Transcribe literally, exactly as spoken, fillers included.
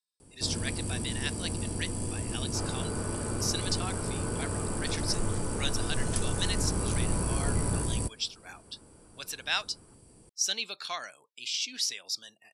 It is directed by Ben Affleck and written by Alex Conroy. Cinematography by Robert Richardson. Runs one hundred twelve minutes and is rated R with language throughout. What's it about? Sonny Vaccaro, a shoe salesman at